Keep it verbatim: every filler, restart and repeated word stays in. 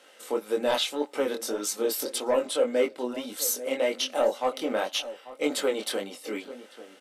for the Nashville Predators versus the Toronto Maple Leafs N H L hockey match in twenty twenty-three.